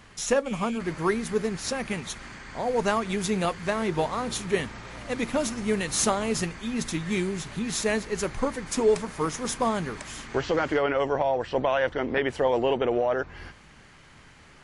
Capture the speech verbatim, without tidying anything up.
seven hundred degrees within seconds, all without using up valuable oxygen. And because of the unit's size and ease to use, he says it's a perfect tool for first responders. We're still going to have to go into overhaul. We're still probably have to maybe throw a little bit of water.